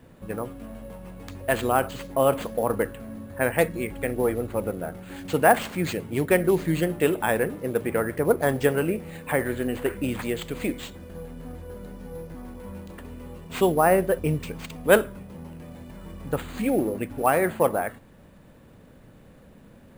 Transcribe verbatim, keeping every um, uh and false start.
you know, as large as Earth's orbit. Heck, it can go even further than that. So that's fusion. You can do fusion till iron in the periodic table, and generally hydrogen is the easiest to fuse. So why the interest? Well, the fuel required for that